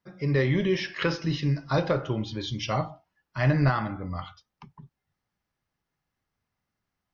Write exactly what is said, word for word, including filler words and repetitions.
in der jüdisch-christlichen Altertumswissenschaft einen Namen gemacht.